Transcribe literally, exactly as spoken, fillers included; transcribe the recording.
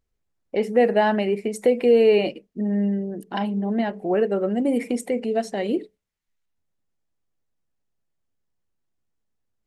Es verdad, me dijiste que... mm, ay, no me acuerdo. ¿Dónde me dijiste que ibas a ir?